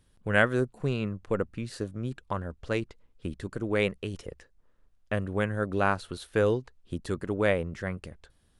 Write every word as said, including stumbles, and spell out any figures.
Whenever the queen put a piece of meat on her plate, he took it away and ate it, and when her glass was filled, he took it away and drank it.